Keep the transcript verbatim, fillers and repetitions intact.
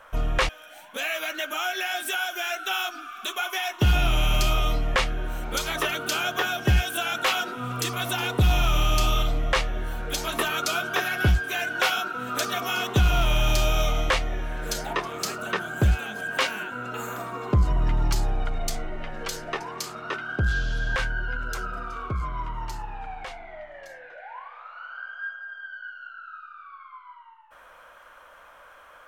We hebben de ballen zo Vietnam, doe maar Vietnam. We gaan checken op de zaken, die pas zaken. Die pas zaken, ben ik naar Vietnam, het is maar dood.